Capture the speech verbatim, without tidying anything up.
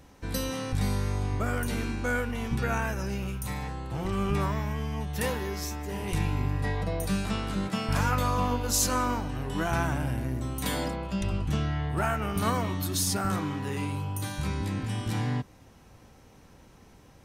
Burning, burning brightly on a long terrace day, out of a sunrise, running on to Sunday.